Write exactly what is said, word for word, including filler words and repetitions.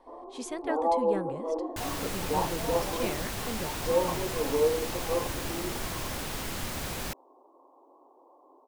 She sent out the two youngest, put me over his chair, and dropped her.